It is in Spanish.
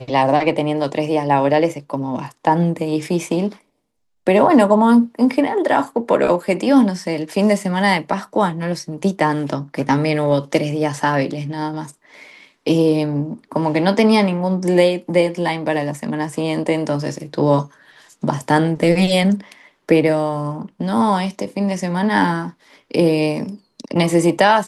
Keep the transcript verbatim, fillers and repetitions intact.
la verdad que teniendo tres días laborales es como bastante difícil. Pero bueno, como en, en general trabajo por objetivos, no sé, el fin de semana de Pascua no lo sentí tanto, que también hubo tres días hábiles nada más. Eh, Como que no tenía ningún de- deadline para la semana siguiente, entonces estuvo bastante bien, pero no, este fin de semana eh, necesitaba